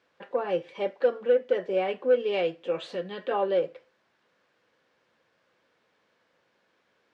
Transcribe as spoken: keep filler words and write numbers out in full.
gwaith heb gymryd dyddiau gwyliau dros y Nadolig.